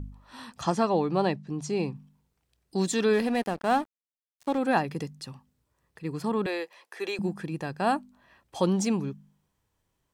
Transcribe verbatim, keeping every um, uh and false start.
가사가 얼마나 예쁜지 우주를 헤매다가 서로를 알게 됐죠. 그리고 서로를 그리고 그리다가 번진 물,